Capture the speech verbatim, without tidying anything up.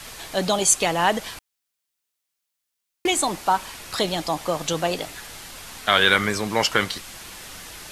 dans l'escalade. Ne plaisante pas, prévient encore Joe Biden. Alors il y a la Maison Blanche quand même qui